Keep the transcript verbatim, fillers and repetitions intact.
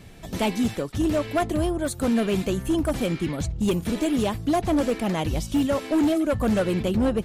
Gallito, kilo cuatro euros con noventa y cinco céntimos. Y en frutería, plátano de Canarias, kilo un euro con noventa y nueve